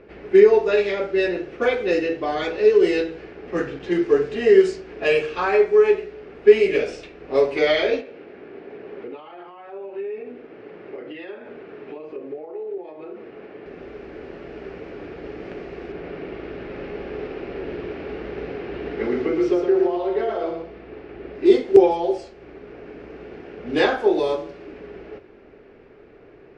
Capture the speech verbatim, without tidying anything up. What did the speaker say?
feel they have been impregnated by an alien to produce a hybrid fetus. Okay? Benai Elohim, again, plus a mortal woman. And we put this up here a while ago. Equals Nephilim